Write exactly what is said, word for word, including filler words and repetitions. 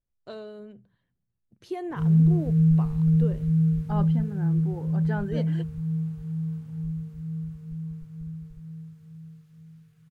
嗯、偏南部吧，对哦，偏南部哦，这样子。对，